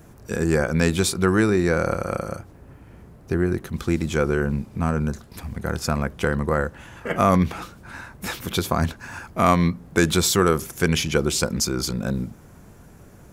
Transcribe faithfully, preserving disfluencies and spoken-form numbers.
Uh, yeah, and they just, they're really, uh, they really complete each other, and not in a, oh my God, it sounded like Jerry Maguire, um, which is fine. Um, they just sort of finish each other's sentences, and, and